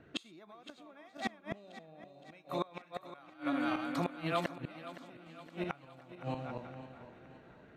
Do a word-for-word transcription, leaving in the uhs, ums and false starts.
し、やっぱ私もね、もうめいっ子が生まれてから、たまに